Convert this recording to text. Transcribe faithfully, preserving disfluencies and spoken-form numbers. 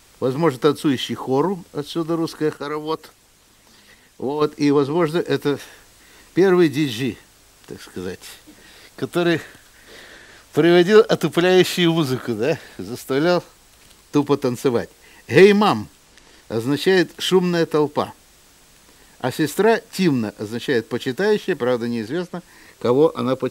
Возможно, танцующий хору, отсюда русское хоровод. Вот, и, возможно, это первый диджей, так сказать, который приводил отупляющую музыку, да, заставлял тупо танцевать. Геймам означает шумная толпа, а сестра Тимна означает почитающая, правда, неизвестно, кого она почитает.